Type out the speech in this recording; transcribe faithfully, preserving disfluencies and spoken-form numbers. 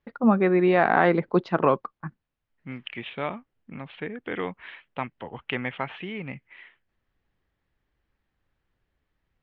Es como que diría, ay, él escucha rock. Mm, quizá, no sé, pero tampoco es que me fascine.